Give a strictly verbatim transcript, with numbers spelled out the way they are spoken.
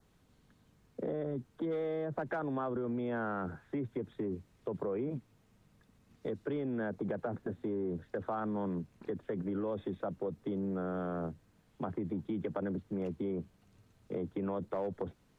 Ε, και θα κάνουμε αύριο μία σύσκεψη το πρωί ε, πριν ε, την κατάθεση στεφάνων και τις εκδηλώσεις από την ε, μαθητική και πανεπιστημιακή ε, κοινότητα, όπως